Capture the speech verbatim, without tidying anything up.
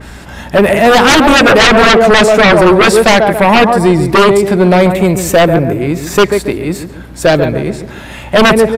And, and the idea that L D L cholesterol is a risk factor for heart disease dates to the nineteen seventies, sixties, seventies, and it's